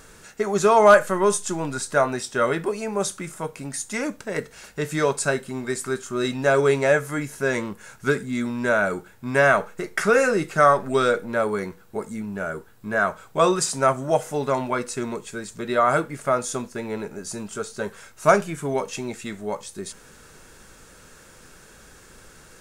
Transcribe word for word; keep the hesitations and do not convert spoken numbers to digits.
It was alright for us to understand this story, but you must be fucking stupid if you're taking this literally, knowing everything that you know. Now, it clearly can't work knowing what you know now. Well, listen, I've waffled on way too much for this video. I hope you found something in it that's interesting. Thank you for watching if you've watched this.